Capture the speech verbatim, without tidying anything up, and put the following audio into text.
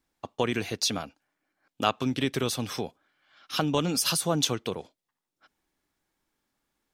맞벌이를 했지만 나쁜 길에 들어선 후 한 번은 사소한 절도로